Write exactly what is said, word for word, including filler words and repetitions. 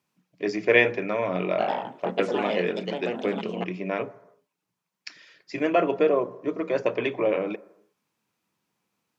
es diferente, ¿no? A la, al personaje del, del cuento original. Sin embargo, pero yo creo que a esta película